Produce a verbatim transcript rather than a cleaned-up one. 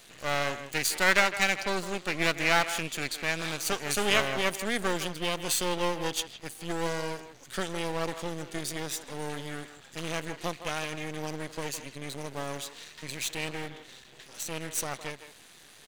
Uh, they start out kind of closed loop, but you have the option to expand them. If, so, if, so we have uh, we have three versions. We have the Solo, which if you're currently a water cooling enthusiast, or you and you have your pump die on you and you want to replace it, you can use one of ours. Use your standard standard socket.